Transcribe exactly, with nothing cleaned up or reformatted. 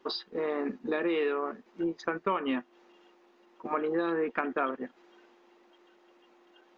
en Laredo y Santoña, comunidades de Cantabria.